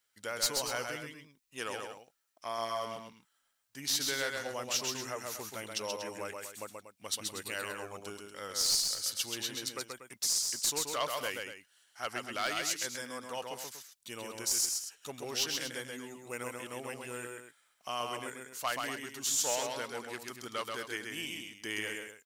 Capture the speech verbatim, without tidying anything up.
that's, that's all having, having, you know, um, decent at home. I'm sure you have a full-time job. Your wife must be working. I don't know what the uh, situation is, but it's it's so tough, like having life and then on top of, you know, this commotion, and then you, when you know when you're uh, when you're finally able to solve them or give them the love that they need, they